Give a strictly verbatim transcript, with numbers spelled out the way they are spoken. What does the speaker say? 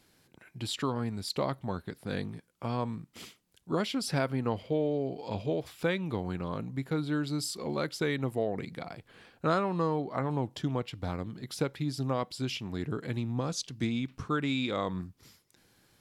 destroying the stock market thing, um, Russia's having a whole a whole thing going on because there's this Alexei Navalny guy, and I don't know I don't know too much about him except he's an opposition leader, and he must be pretty um